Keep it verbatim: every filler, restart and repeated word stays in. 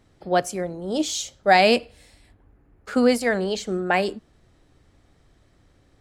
what's your niche, right? Who is your niche might